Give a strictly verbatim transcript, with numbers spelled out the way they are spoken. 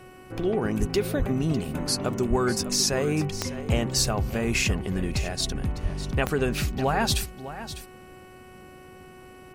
Exploring the different meanings of the words saved and salvation in the New Testament. Now, for the last